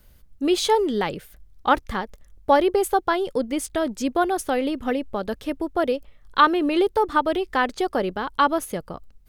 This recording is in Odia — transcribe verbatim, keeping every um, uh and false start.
ମିଶନ୍ ଲାଇଫ୍ ଅର୍ଥାତ୍ ପରିବେଶ ପାଇଁ ଉଦ୍ଦିଷ୍ଟ ଜୀବନଶୈଳୀ ଭଳି ପଦକ୍ଷେପ ଉପରେ ଆମେ ମିଳିତ ଭାବରେ କାର୍ଯ୍ୟ କରିବା ଆବଶ୍ୟକ ।